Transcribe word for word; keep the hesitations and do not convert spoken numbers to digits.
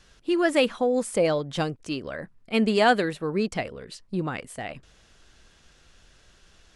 He was a wholesale junk dealer, and the others were retailers, you might say.